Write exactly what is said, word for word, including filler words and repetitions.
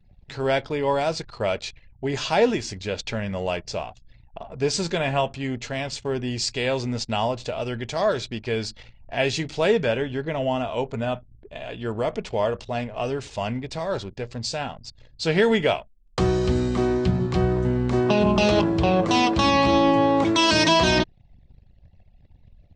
correctly or as a crutch, we highly suggest turning the lights off. Uh, this is going to help you transfer these scales and this knowledge to other guitars, because as you play better, you're going to want to open up uh, your repertoire to playing other fun guitars with different sounds. So here we go.